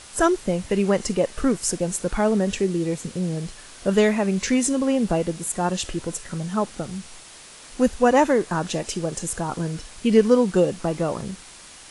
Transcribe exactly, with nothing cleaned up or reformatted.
Some think that he went to get proofs against the parliamentary leaders in England of their having treasonably invited the Scottish people to come and help them. With whatever object he went to Scotland, he did little good by going.